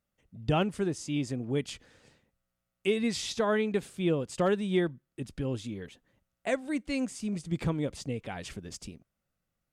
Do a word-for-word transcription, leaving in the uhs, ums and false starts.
done for the season, which it is starting to feel. It started the year, it's Bill's years. Everything seems to be coming up snake eyes for this team.